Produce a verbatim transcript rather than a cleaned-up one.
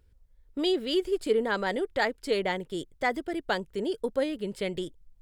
మీ వీధి చిరునామాను టైప్ చేయడానికి తదుపరి పంక్తిని ఉపయోగించండి.